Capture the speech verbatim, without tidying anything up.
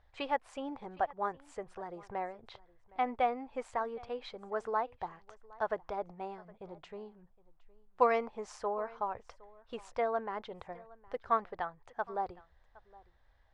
She had seen him but once since Letty's marriage, and then his salutation was like that of a dead man in a dream. For in his sore heart he still imagined her the confidante of Letty.